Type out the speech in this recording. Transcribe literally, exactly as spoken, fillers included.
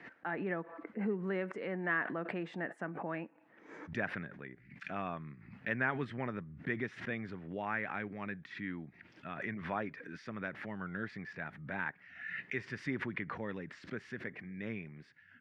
uh, you know, who lived in that location at some point? Definitely. Um, and that was one of the biggest things of why I wanted to uh, invite some of that former nursing staff back, is to see if we could correlate specific names